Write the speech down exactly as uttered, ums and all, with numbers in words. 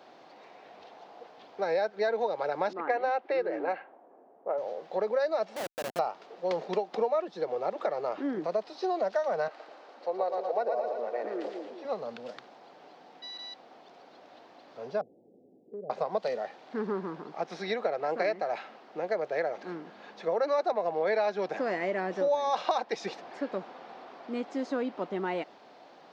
まあ や, やる方がまだマシかな程度やな、まあねうんまあ、これぐらいの厚さだったらさこの 黒, 黒マルチでもなるからな、うん、ただ土の中がなそんなそこまではなれない、うん、土の何度ぐらいなんじゃ朝また偉い暑すぎるから何回やったら、ね、何回またエラーだった、うん、違う俺の頭がもうエラー状態そうやエラー状態ほわーってしてきたちょっと熱中症一歩手前や